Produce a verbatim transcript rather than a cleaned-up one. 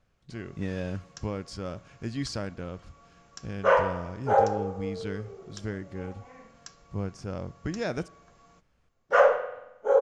too. Yeah. But uh, you signed up, and uh, yeah, did a little Weezer. It was very good. But uh, but yeah, that's